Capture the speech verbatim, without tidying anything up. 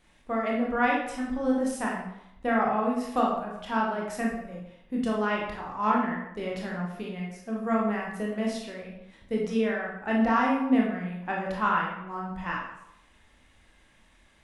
For in the bright temple of the sun there are always folk of childlike sympathy who delight to honor the eternal phoenix of romance and mystery, the dear, undying memory of a time long past.